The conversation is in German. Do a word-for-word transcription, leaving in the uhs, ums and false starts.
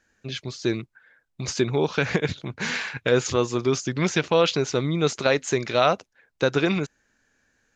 Und ich muss den, muss den hochhelfen. Es war so lustig. Du musst dir vorstellen, es war minus dreizehn Grad. Da drin ist